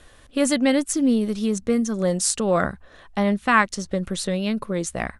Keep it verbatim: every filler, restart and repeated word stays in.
He has admitted to me that he has been to Lynn's store and in fact has been pursuing inquiries there.